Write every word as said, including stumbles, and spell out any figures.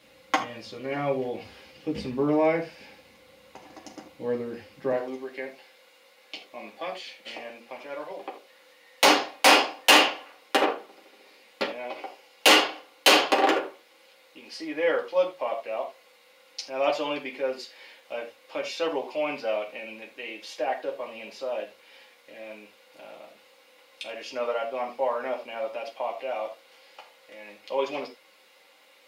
And so now we'll put some Burlife or other dry lubricant on the punch and punch out our hole. Now, you can see there a plug popped out. Now that's only because I've punched several coins out and they've stacked up on the inside. And uh, I just know that I've gone far enough now that that's popped out. And always want to